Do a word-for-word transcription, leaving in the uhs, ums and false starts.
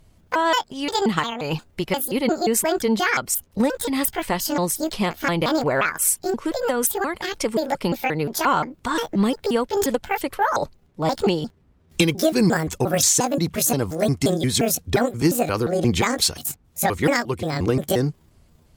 But you didn't hire me because you didn't use LinkedIn Jobs. LinkedIn has professionals you can't find anywhere else, including those who aren't actively looking for a new job, but might be open to the perfect role, like me. In a given month, over seventy percent of LinkedIn users don't visit other leading job sites. So if you're not looking on LinkedIn,